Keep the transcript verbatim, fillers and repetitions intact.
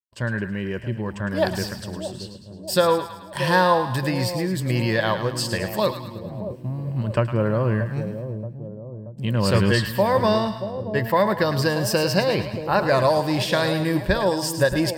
alternative media, people were turning yes. to different sources. So how do these news media outlets stay afloat? We talked about it earlier. Mm-hmm. You know what so it is. So Big Pharma, Big Pharma comes in and says, hey, I've got all these shiny new pills that these